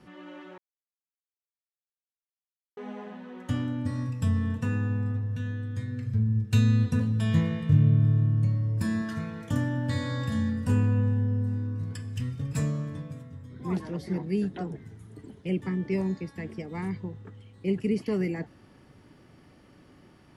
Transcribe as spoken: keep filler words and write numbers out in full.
Nuestro cerrito, el panteón que está aquí abajo, el Cristo de la